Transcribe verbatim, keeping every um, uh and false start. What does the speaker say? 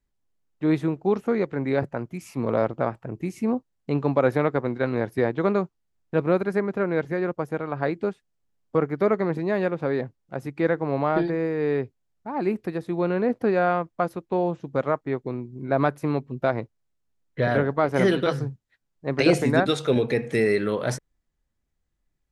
Yo hice un curso y aprendí bastantísimo, la verdad, bastantísimo, en comparación a lo que aprendí en la universidad. Yo cuando, en los primeros tres semestres de la universidad, yo los pasé relajaditos, porque todo lo que me enseñaban ya lo sabía. Así que era como más Sí. de, ah, listo, ya soy bueno en esto, ya paso todo súper rápido con la máximo puntaje. Pero ¿qué Claro, pasa? ese es el Empecé a, pe- cosa. Hay empecé a peinar. institutos como que te lo hacen